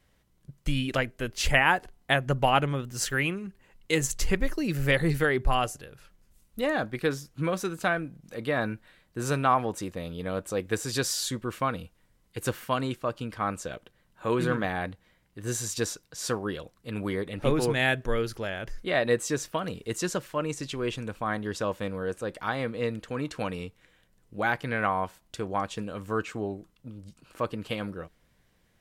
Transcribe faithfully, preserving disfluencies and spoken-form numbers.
the like the chat at the bottom of the screen is typically very, very positive. Yeah, because most of the time, again, this is a novelty thing. You know, it's like, this is just super funny. It's a funny fucking concept. Hoes mm-hmm. are mad. This is just surreal and weird. And people, Hoes mad, bros glad. Yeah, and it's just funny. It's just a funny situation to find yourself in, where it's like, I am in twenty twenty whacking it off to watching a virtual fucking cam girl.